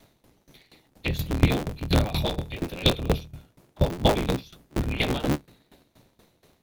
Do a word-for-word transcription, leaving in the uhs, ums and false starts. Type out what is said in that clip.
Estudió y trabajó, entre otros, con Mobius, Riemann,